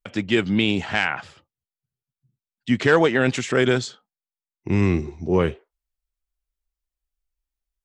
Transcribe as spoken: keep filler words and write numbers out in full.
have to give me half. Do you care what your interest rate is? Mm, boy.